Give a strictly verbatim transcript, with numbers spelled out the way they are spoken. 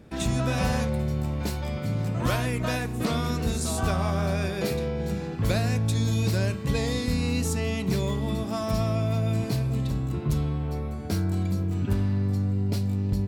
You back, right back from the start, back to that place in your heart.